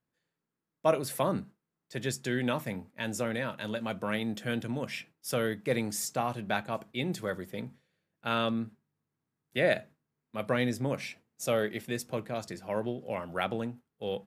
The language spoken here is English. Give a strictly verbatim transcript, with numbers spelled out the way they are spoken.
But it was fun to just do nothing and zone out and let my brain turn to mush. So getting started back up into everything, um, yeah, my brain is mush. So if this podcast is horrible or I'm rabbling or